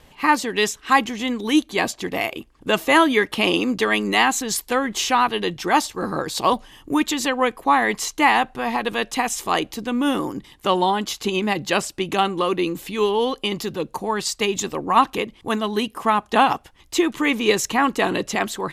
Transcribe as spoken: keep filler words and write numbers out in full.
hazardous hydrogen leak yesterday. The failure came during NASA's third shot at a dress rehearsal, which is a required step ahead of a test flight to the moon. The launch team had just begun loading fuel into the core stage of the rocket when the leak cropped up. Two previous countdown attempts were